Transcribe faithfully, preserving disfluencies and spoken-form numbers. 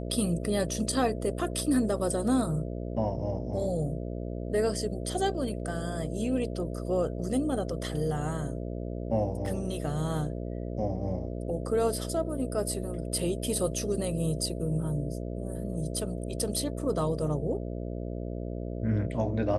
파킹, 그냥 주차할 때 파킹 한다고 하잖아. 어, 어, 어. 어. 내가 지금 찾아보니까 이율이 또 그거 은행마다 또 달라. 어, 어, 금리가. 어, 어. 어, 그래서 찾아보니까 지금 제이티저축은행이 지금 한, 한 이 점 칠 퍼센트 나오더라고. 음, 어, 근데